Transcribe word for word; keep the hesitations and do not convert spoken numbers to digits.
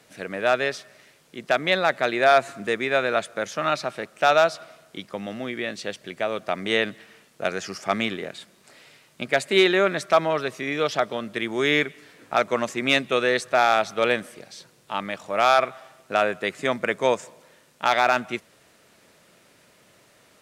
enfermedades y también la calidad de vida de las personas afectadas y, como muy bien se ha explicado, también las de sus familias. En Castilla y León estamos decididos a contribuir al conocimiento de estas dolencias, a mejorar la detección precoz, a garantizar